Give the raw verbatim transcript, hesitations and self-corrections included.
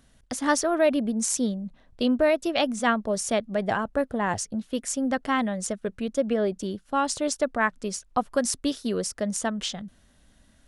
As has already been seen, the imperative example set by the upper class in fixing the canons of reputability fosters the practice of conspicuous consumption.